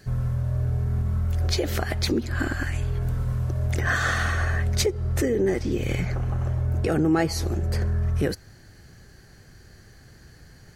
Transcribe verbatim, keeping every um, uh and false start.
Ce faci, Mihai? Ce tânăr e. Eu nu mai sunt. Eu